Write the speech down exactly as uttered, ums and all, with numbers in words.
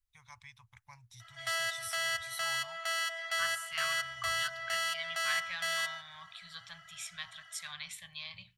Io ho capito per quanti turisti ci, si- ci sono. Ah sì, hanno combinato casini, mi pare che hanno chiuso tantissime attrazioni ai stranieri.